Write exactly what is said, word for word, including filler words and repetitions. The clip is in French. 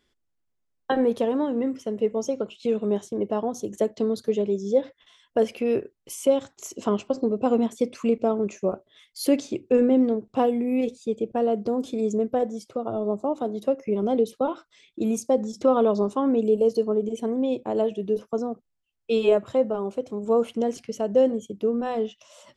Ah, mais carrément, et même ça me fait penser, quand tu dis je remercie mes parents, c'est exactement ce que j'allais dire. Parce que certes, enfin, je pense qu'on ne peut pas remercier tous les parents, tu vois. Ceux qui eux-mêmes n'ont pas lu et qui n'étaient pas là-dedans, qui lisent même pas d'histoire à leurs enfants. Enfin, dis-toi qu'il y en a le soir, ils lisent pas d'histoire à leurs enfants, mais ils les laissent devant les dessins animés à l'âge de deux trois ans. Et après, bah, en fait, on voit au final ce que ça donne et c'est dommage.